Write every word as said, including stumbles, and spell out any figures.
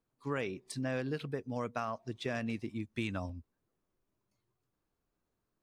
great to know a little bit more about the journey that you've been on.